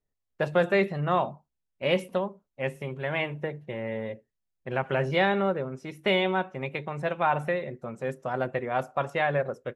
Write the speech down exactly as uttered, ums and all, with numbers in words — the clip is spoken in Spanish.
Después te dicen, no, esto es simplemente que el laplaciano de un sistema tiene que conservarse, entonces todas las derivadas parciales respecto